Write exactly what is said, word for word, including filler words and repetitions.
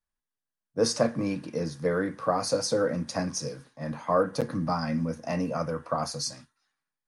This technique is very processor intensive and hard to combine with any other processing.